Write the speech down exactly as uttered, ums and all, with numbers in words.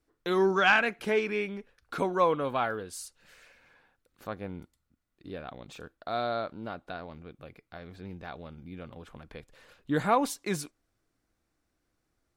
Eradicating coronavirus. Fucking, yeah, that one, sure. Uh, not that one, but, like, I was thinking that one. You don't know which one I picked. Your house is